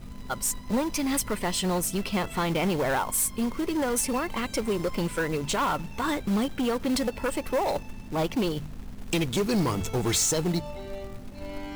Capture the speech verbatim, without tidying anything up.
LinkedIn has professionals you can't find anywhere else, including those who aren't actively looking for a new job, but might be open to the perfect role, like me. In a given month, over seventy